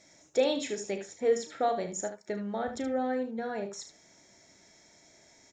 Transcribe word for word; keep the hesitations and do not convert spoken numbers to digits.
dangerously exposed province of the Madurai Nayaks